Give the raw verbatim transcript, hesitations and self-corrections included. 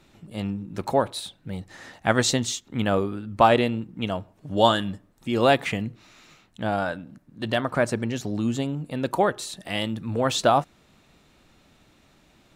in the courts. I mean, ever since, you know, Biden, you know, won the election, uh, the Democrats have been just losing in the courts, and more stuff